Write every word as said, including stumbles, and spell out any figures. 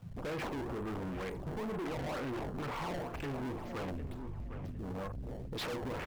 especially for losing weight. It's going to be hard. How can we frame it? You know, it's like we're